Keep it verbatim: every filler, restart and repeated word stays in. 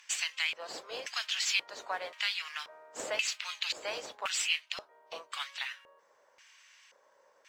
sesenta y dos mil cuatrocientos cuarenta y uno, seis punto seis por ciento, en contra.